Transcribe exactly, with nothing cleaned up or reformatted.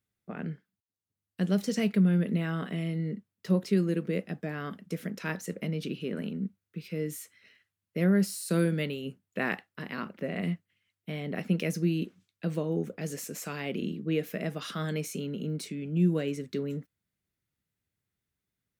Fun. I'd love to take a moment now and talk to you a little bit about different types of energy healing because there are so many that are out there. And I think as we evolve as a society, we are forever harnessing into new ways of doing